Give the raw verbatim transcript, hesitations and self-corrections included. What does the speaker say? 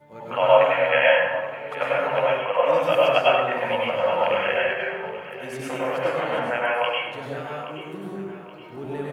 और